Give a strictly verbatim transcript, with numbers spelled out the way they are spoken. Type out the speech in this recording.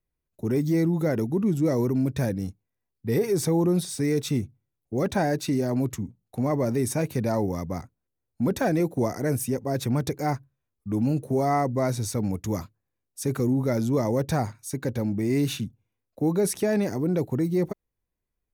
Kurege ya ruga da gudu zuwa wurin mutane, da ya isa wurinsu sai ya ce, wata ya ce ya mutu kuma ba zai sake dawowa ba. Mutane kuwa ransu ya ɓaci matuƙa, domin kuwa ba su son mutuwa. Suka ruga zuwa wata suka tambaye shi ko gaskiya ne abin da kurege ya faɗa.